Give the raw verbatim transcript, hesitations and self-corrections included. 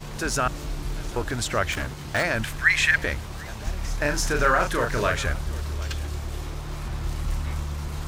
design, construction, and free shipping. Thanks to their outdoor collection.